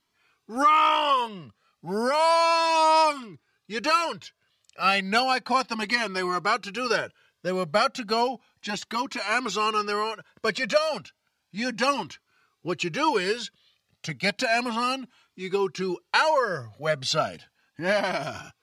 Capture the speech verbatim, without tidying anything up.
Wrong! Wrong! You don't. I know I caught them again. They were about to do that. They were about to go, just go to Amazon on their own. But you don't. You don't. What you do is, to get to Amazon, you go to our website. Yeah.